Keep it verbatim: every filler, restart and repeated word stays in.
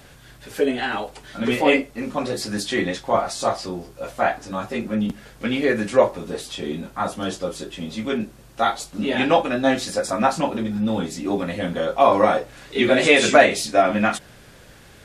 for filling it out. And I mean, in, in context of this tune, it's quite a subtle effect, and I think when you when you hear the drop of this tune, as most dubstep tunes, you wouldn't. That's yeah. You're not going to notice that sound. That's not going to be the noise that you're going to hear and go, oh right. You're going to hear the bass. I mean, that's.